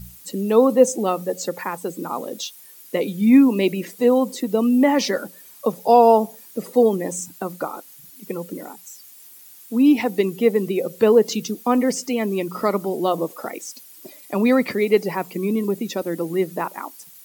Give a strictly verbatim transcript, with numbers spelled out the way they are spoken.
to know this love that surpasses knowledge, that you may be filled to the measure of all the fullness of God. You can open your eyes. We have been given the ability to understand the incredible love of Christ, and we were created to have communion with each other to live that out.